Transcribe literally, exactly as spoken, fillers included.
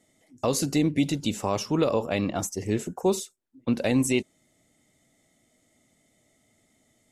Außerdem bietet die Fahrschule auch einen Erste-Hilfe-Kurs und einen See-